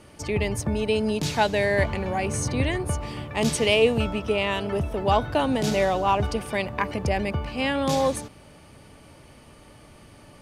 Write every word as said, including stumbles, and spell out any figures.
Students meeting each other and Rice students, and today we began with the welcome, and there are a lot of different academic panels.